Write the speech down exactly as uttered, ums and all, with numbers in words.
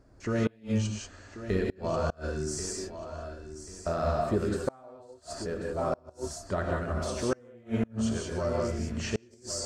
Strange. It was uh, Felix Faust. It was Doctor Strange. It was The Chase.